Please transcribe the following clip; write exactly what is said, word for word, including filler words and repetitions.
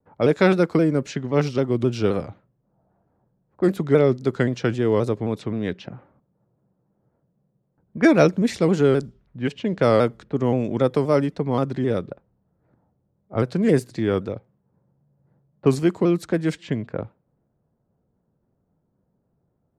ale każda kolejna przygważdża go do drzewa. W końcu Geralt dokończa dzieła za pomocą miecza. Geralt myślał, że dziewczynka, którą uratowali, to mała driada. Ale to nie jest driada. To zwykła ludzka dziewczynka.